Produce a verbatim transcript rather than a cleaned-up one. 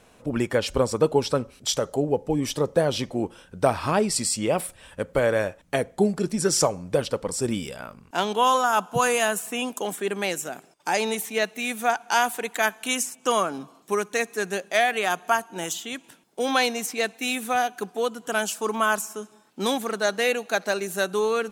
Pública Esperança da Costa destacou o apoio estratégico da I C C F para a concretização desta parceria. Angola apoia assim com firmeza a iniciativa Africa Keystone Protected Area Partnership, uma iniciativa que pode transformar-se num verdadeiro catalisador